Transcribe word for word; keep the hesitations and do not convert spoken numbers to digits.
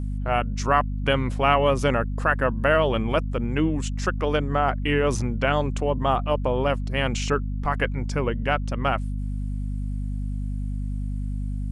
I dropped them flowers in a Cracker Barrel and let the news trickle in my ears and down toward my upper left-hand shirt pocket until it got to my